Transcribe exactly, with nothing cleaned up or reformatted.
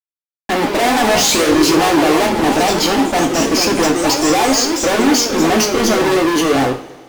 En plena versió original del llargmetratge on participen festivals, premis i mostres audiovisuals.